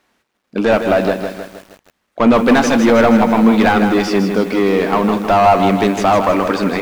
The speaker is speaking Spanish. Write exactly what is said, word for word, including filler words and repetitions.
el de la playa. Cuando apenas salió era un mapa muy grande, siento que aún no estaba bien pensado para los personajes